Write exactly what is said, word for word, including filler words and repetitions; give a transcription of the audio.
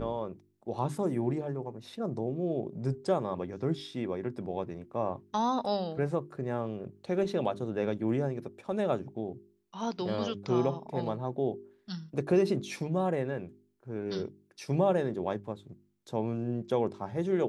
와서 요리하려고 하면 시간 너무 늦잖아. 막 여덟 시 막 이럴 때 먹어야 되니까. 아, 어. 그래서 그냥 퇴근 시간 맞춰서 내가 요리하는 게 더 편해가지고 아, 너무 그냥 좋다. 그렇게만 어. 하고. 응, 근데 그 대신 주말에는 그 응. 주말에는 이제 와이프가 좀 전적으로 다 해주려고